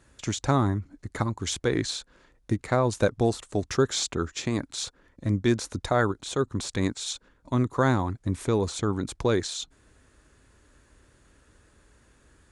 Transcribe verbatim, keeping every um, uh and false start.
Monsters time, it conquers space, it cows that boastful trickster chance, and bids the tyrant circumstance uncrown and fill a servant's place.